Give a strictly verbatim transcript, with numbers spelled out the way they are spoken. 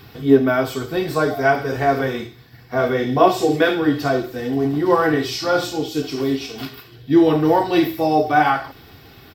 E M S or things like that that have a have a muscle memory type thing. When you are in a stressful situation, you will normally fall back